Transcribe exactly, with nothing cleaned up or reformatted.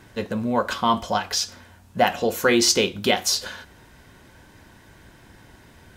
Like the more complex that whole phrase state gets.